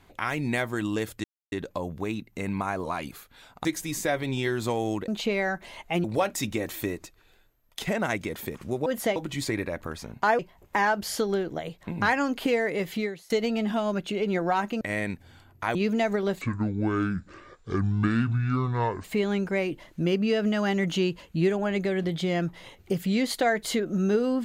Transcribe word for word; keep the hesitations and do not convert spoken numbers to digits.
I never lifted a weight in my life. sixty-seven years old. Chair and want to get fit. Can I get fit? Well, what, would say, what would you say to that person? I absolutely. Mm. I don't care if you're sitting in home and you're rocking and I, you've never lifted a weight and maybe you're not feeling great. Maybe you have no energy. You don't want to go to the gym. If you start to move